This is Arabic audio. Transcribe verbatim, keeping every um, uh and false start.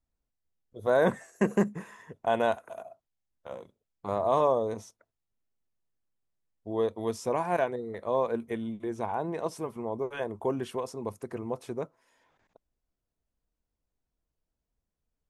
فاهم. انا اه و- والصراحة يعني اه ال- اللي زعلني اصلا في الموضوع، يعني كل شوية اصلا بفتكر الماتش ده.